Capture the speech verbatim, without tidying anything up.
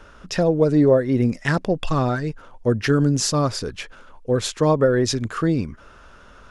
Tell whether you are eating apple pie or German sausage or strawberries and cream.